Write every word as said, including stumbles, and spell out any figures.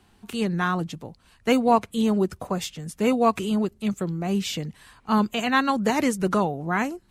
in knowledgeable. They walk in with questions. They walk in with information. Um, and I know that is the goal, right?